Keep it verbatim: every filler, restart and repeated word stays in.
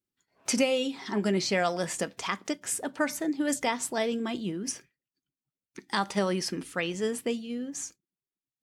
Today, I'm going to share a list of tactics a person who is gaslighting might use. I'll tell you some phrases they use.